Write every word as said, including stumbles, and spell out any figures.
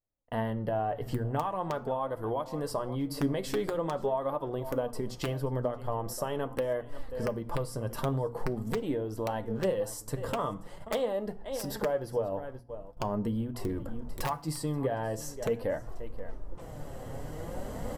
And uh, if you're not on my blog, if you're watching this on YouTube, make sure you go to my blog. I'll have a link for that too. It's james wilmer dot com. Sign up there because I'll be posting a ton more cool videos like this to come. And subscribe as well on the YouTube. Talk to you soon, guys. Take care.